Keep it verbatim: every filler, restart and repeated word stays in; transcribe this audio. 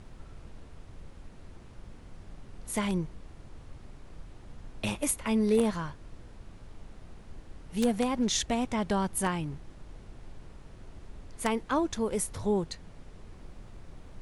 Sein. Er ist ein Lehrer. Wir werden später dort sein. Sein Auto ist rot.